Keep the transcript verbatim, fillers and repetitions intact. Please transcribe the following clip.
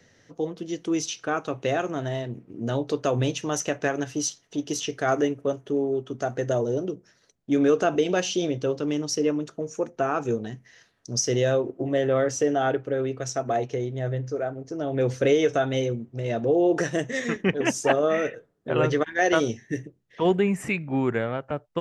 a ponto de tu esticar a tua perna, né? Não totalmente, mas que a perna fique esticada enquanto tu, tu tá pedalando. E o meu tá bem baixinho, então também não seria muito confortável, né? Não seria o melhor cenário para eu ir com essa bike aí e me aventurar muito, não. Meu freio tá meio meia boca, eu só eu vou devagarinho. Tá toda insegura, ela tá